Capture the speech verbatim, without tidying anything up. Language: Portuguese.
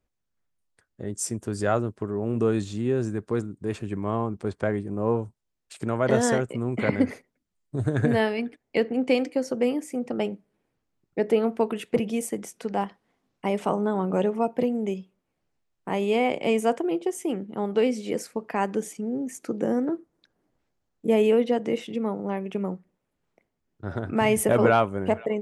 A gente se entusiasma por um, dois dias e depois deixa de mão, depois pega de novo. Acho que não vai dar Ah, certo nunca, né? não, eu eu entendo que eu sou bem assim também. Eu tenho um pouco de preguiça de estudar. Aí eu falo, não, agora eu vou aprender. Aí é, é exatamente assim. É um dois dias focado assim, estudando, e aí eu já deixo de mão, largo de mão. Mas você É falou bravo, que né? aprende.